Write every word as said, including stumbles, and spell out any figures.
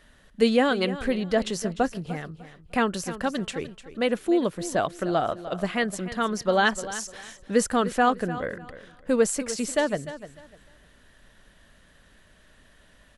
The young and pretty Duchess of Buckingham, Countess of Coventry, made a fool of herself for love of the handsome Thomas Bellasis, Viscount Falconberg, who was sixty-seven.